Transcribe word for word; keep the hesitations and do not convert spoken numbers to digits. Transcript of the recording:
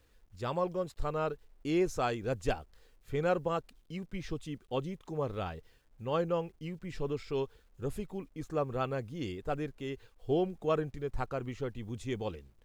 জামালগঞ্জ থানার ASI Razzak, Fenarbak UP সচিব অজিত কুমার রায়, নয় নং ইউপি সদস্য রফিকুল ইসলাম রানা গিয়ে তাদেরকে হোম কোয়ারেন্টিনে থাকার বিষয়টি বুঝিয়ে বলেন